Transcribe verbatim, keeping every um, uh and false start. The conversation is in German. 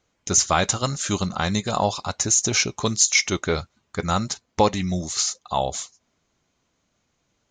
Des Weiteren führen einige auch artistische Kunststücke, genannt Body Moves, auf.